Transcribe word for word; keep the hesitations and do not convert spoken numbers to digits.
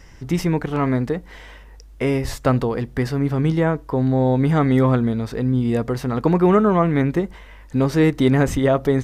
Muchísimo que realmente es tanto el peso de mi familia como mis amigos, al menos en mi vida personal. Como que uno normalmente no se detiene así a pensar